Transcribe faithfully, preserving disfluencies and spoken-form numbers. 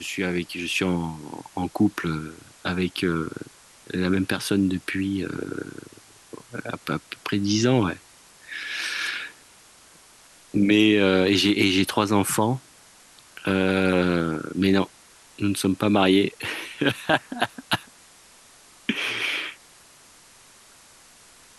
Je suis avec, je suis en, en couple avec euh, la même personne depuis euh, à, à peu près dix ans, ouais. Mais euh, et j'ai et j'ai trois enfants. Euh, mais non, nous ne sommes pas mariés.